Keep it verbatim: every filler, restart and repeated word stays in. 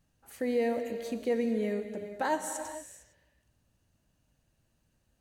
for you and keep giving you the best